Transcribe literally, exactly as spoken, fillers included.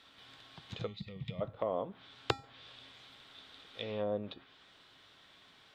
toso dot com, and